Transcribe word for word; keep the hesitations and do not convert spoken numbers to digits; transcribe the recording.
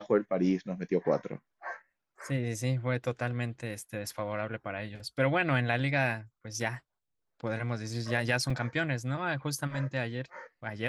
abajo el París nos metió cuatro. Sí, sí, sí, fue totalmente este, desfavorable para ellos. Pero bueno, en la liga, pues ya podremos decir, ya, ya son campeones, ¿no? Ah, Justamente ayer, o ayer